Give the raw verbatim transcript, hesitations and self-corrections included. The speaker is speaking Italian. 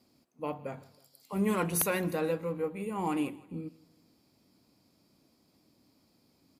Vabbè, ognuno giustamente ha le proprie opinioni. Mm.